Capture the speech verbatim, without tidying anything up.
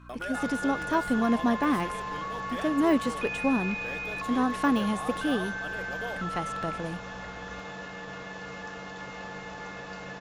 Because it is locked up in one of my bags. I don't know just which one, and Aunt Fanny has the key, confessed Beverly.